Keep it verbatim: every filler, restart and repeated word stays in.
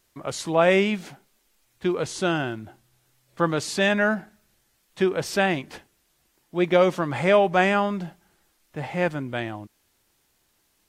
a slave to a son, from a sinner to a saint. We go from hell-bound to heaven-bound.